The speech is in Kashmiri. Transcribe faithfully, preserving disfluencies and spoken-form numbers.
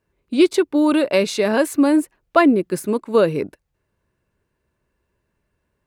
یہِ چھُ پوٗرٕ ایشیاہَس منٛز پننہِ قٕسمُک وٲحد۔